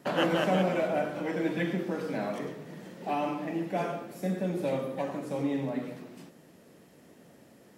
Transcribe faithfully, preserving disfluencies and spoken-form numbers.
There's someone uh, with an addictive personality, um, and you've got symptoms of Parkinsonian-like